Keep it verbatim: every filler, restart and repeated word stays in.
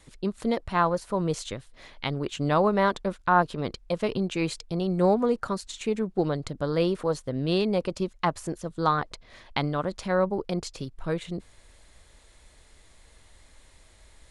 infinite powers for mischief, and which no amount of argument ever induced any normally constituted woman to believe was the mere negative absence of light, and not a terrible entity potent